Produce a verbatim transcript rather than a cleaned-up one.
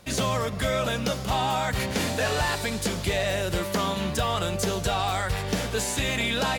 Or a girl in the park, they're laughing together from dawn until dark. The city lights